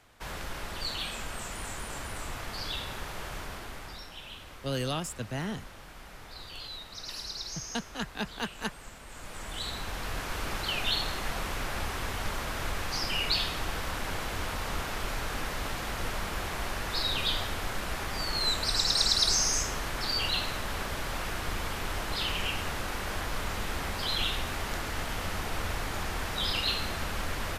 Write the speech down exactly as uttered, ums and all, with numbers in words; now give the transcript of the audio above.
Well, he lost the bat.